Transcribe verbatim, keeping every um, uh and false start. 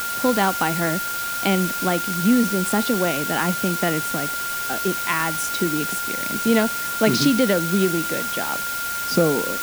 pulled out by her and like used in such a way that I think that it's like uh, it adds to the experience, you know, like mm-hmm. she did a really good job. So